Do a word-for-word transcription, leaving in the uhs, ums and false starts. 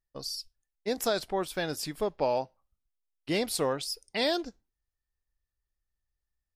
Inside Sports Fantasy Football, Game Source, and